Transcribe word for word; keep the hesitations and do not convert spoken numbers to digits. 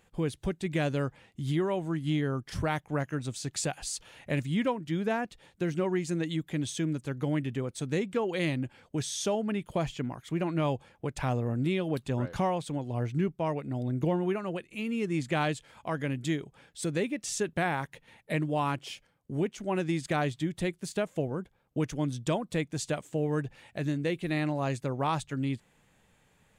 who has put together year-over-year track records of success. And if you don't do that, there's no reason that you can assume that they're going to do it. So they go in with so many question marks. We don't know what Tyler O'Neill, what Dylan right. Carlson, what Lars Nootbaar, what Nolan Gorman. We don't know what any of these guys are going to do. So they get to sit back and watch which one of these guys do take the step forward, which ones don't take the step forward, and then they can analyze their roster needs.